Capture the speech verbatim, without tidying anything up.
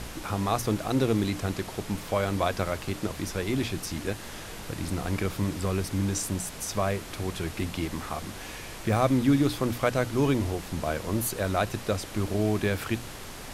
Hamas und andere militante Gruppen feuern weiter Raketen auf israelische Ziele. Bei diesen Angriffen soll es mindestens zwei Tote gegeben haben. Wir haben Julius von Freytag-Loringhofen bei uns. Er leitet das Büro der Fried